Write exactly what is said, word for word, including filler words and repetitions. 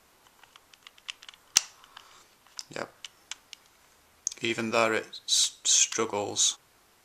Yep. Even there it struggles.